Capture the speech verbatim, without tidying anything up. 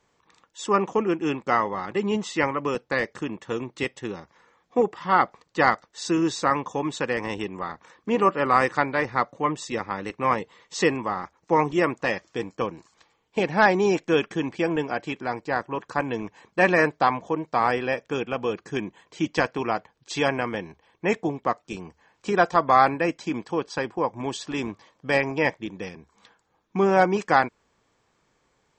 ส่วนคนอื่นๆกล่าวว่าได้ยินเสียงระเบิดแตกขึ้นถึงเจ็ดเทื่อรูปภาพจากสื่อสังคมแสดงให้เห็นว่ามีรถหลายคันได้รับความเสียหายเล็กน้อยเช่นว่าปองเยี่ยมแตกเป็นต้นเหตุร้ายนี้เกิดขึ้นเพียงหนึ่งอาทิตย์หลังจากรถคันหนึ่งได้แล่นต่ำคนตายและเกิดระเบิดขึ้นที่จัตุรัสเจียนนาเมนในกรุงปักกิ่งที่รัฐบาลได้ทิ่มโทษใส่พวกมุสลิมแบ่งแยกดินแดนเมื่อมีการ